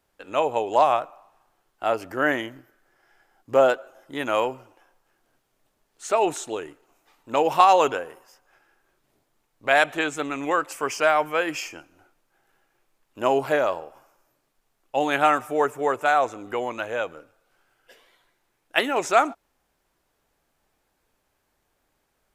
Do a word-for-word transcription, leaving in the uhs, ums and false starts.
Didn't know a whole lot. I was green. But, you know, soul sleep, no holidays, baptism and works for salvation, no hell. Only one hundred forty-four thousand going to heaven. And you know, some